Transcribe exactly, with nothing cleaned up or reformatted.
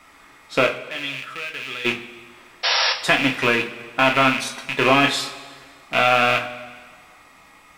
So an incredibly technically advanced device. Uh,